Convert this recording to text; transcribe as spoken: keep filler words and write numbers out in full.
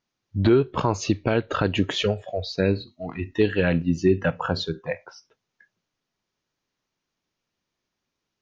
Deux principales traductions françaises ont été réalisées d'après ce texte.